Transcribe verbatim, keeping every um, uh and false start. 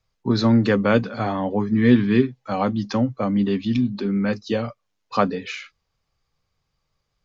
Hoshangabad a un revenu élevé par habitant parmi les villes de Madhya Pradesh.